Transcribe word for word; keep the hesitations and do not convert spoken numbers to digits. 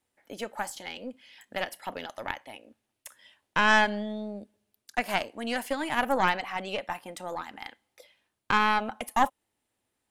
if you're questioning, then it's probably not the right thing. Um, okay, when you're feeling out of alignment, how do you get back into alignment? Um, it's often